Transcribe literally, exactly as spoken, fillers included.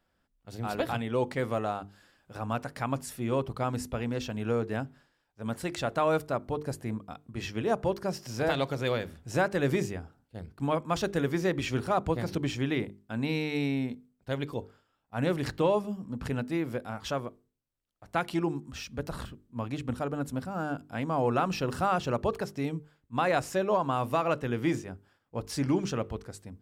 אז אני מצליח. אני לא עוקב על הרמת כמה צפיות או כמה מספרים יש, אני לא יודע. זה מצחיק, כשאתה אוהב את הפודקאסטים, בשבילי הפודקאסט זה... אתה לא כזה אוהב. זה הטלוויזיה. כן. כמו מה שהטלוויזיה היא בשבילך, הפודקאסט הוא בשבילי. אני... אתה אוהב לקרוא. אני אוהב לכתוב, מבחינתי, ועכשיו, אתה כאילו בטח מרגיש בינך לבין עצמך, האם העולם שלך, של הפודקאסטים, מה יעשה לו המעבר לטלוויזיה, או הצילום של הפודקאסטים.